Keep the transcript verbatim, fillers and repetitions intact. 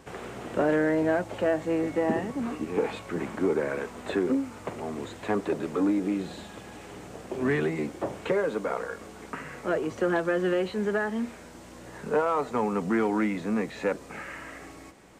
Buttering up Cassie's dad? Yes, pretty good at it, too. I'm almost tempted to believe he's really cares about her. What, you still have reservations about him? No, there's no real reason, except